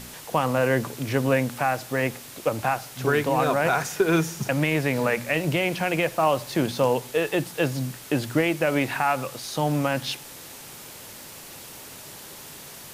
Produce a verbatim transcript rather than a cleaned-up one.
Juan Leder dribbling, fast break, um, pass to Breaking Galan, up right? passes. Amazing, like, and getting, trying to get fouls too. So it, it's, it's, it's great that we have so much